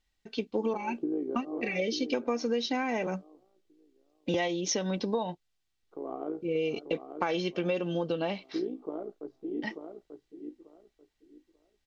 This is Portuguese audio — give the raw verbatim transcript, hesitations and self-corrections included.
aqui por lá, Ah, que uma legal, ah, que creche que eu legal. posso deixar ela. Ah, que legal. E aí isso é muito bom, Claro, porque é claro, país de claro. primeiro mundo, né? Sim, claro, facilita, claro, facilita, claro, facilita.